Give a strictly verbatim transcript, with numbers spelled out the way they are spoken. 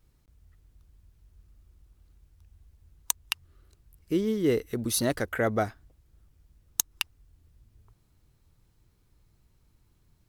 Eyi yɛ abusua kakraba.